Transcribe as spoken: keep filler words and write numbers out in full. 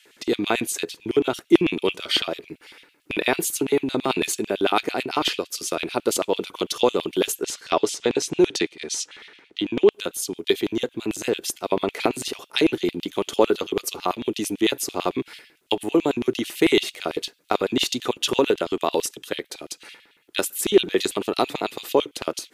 die ihr Mindset nur nach innen unterscheiden. Ein ernstzunehmender Mann ist in der Lage, ein Arschloch zu sein, hat das aber unter Kontrolle und lässt es raus, wenn es nötig ist. Die Not dazu definiert man selbst, aber man kann sich auch einreden, die Kontrolle darüber zu haben und diesen Wert zu haben, obwohl man nur die Fähigkeit, aber nicht die Kontrolle darüber ausgeprägt hat. Das Ziel, welches man von Anfang an verfolgt hat,